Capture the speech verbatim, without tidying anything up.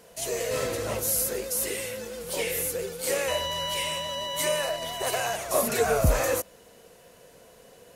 I'm giving fast.